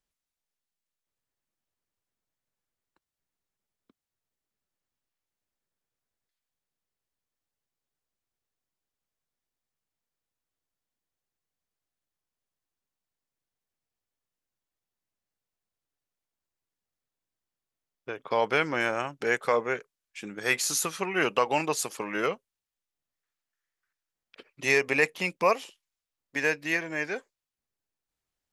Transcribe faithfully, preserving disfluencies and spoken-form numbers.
B K B mi ya? B K B şimdi Hex'i sıfırlıyor. Dagon'u da sıfırlıyor. Diğer Black King var. Bir de diğeri neydi?